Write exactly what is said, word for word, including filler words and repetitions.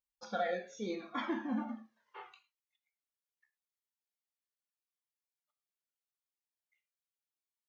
questo ragazzino.